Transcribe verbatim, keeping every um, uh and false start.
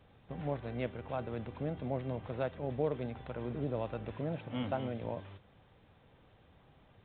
Можно не прикладывать документы, можно указать об органе, который выдал этот документ, чтобы mm-hmm. сами у него